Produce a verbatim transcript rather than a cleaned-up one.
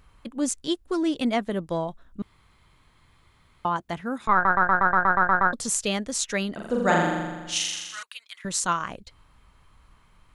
It was equally inevitable thought that her heart to stand the strain of the run broken in her side.